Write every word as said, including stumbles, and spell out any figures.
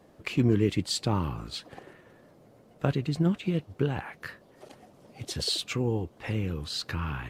accumulated stars. But it is not yet black. It's a straw-pale sky.